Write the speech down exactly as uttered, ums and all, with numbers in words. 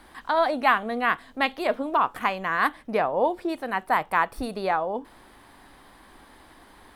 เอออีกอย่างนึงอ่ะแม็กกี้อย่าเพิ่งบอกใครนะเดี๋ยวพี่จะนัดแจกการ์ดทีเดียว